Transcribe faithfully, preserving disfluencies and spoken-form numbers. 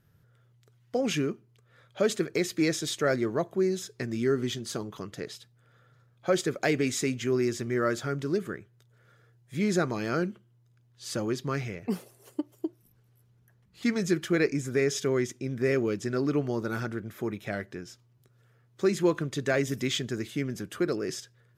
Bonjour, host of S B S Australia Rockwiz and the Eurovision Song Contest. Host of A B C Julia Zamiro's Home Delivery. Views are my own, so is my hair. Humans of Twitter is their stories in their words in a little more than one hundred forty characters. Please welcome today's addition to the Humans of Twitter list,